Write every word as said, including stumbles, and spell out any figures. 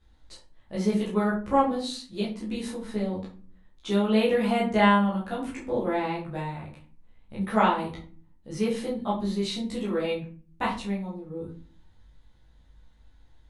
As if it were a promise yet to be fulfilled, Joe laid her head down on a comfortable rag bag and cried, as if in opposition to the rain pattering on the roof.